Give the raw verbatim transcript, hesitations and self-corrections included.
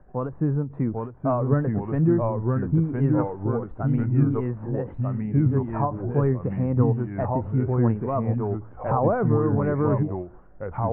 athleticism to uh, run at defenders. Uh, run he is a force. I mean, he is I mean, he's a tough player to handle at this U twenty level. However, whenever he